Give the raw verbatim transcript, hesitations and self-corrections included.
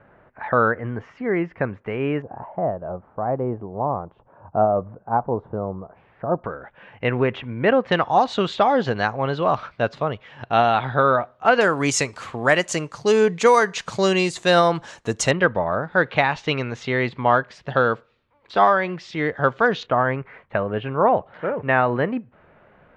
her in the series comes days ahead of Friday's launch of Apple's film Sharper, in which Middleton also stars in that one as well. That's funny. Uh, her other recent credits include George Clooney's film The Tender Bar. Her casting in the series marks her starring ser- her first starring television role. Oh. Now, Lindy